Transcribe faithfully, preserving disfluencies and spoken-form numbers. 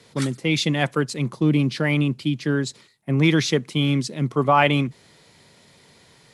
implementation efforts, including training teachers and leadership teams and providing